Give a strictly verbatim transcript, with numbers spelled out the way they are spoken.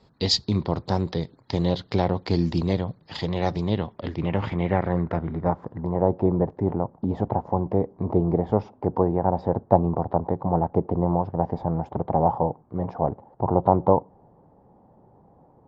es importante tener claro que el dinero genera dinero, el dinero genera rentabilidad, el dinero hay que invertirlo y es otra fuente de ingresos que puede llegar a ser tan importante como la que tenemos gracias a nuestro trabajo mensual. Por lo tanto,